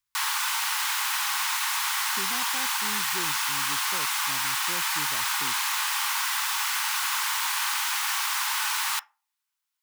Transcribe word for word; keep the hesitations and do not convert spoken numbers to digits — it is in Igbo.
Tinapa Free Zone and Resort na na Cross River State.